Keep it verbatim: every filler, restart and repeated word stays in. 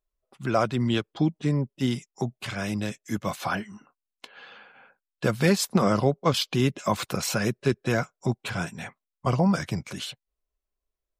Wladimir Putin die Ukraine überfallen. Der Westen Europas steht auf der Seite der Ukraine. Warum eigentlich?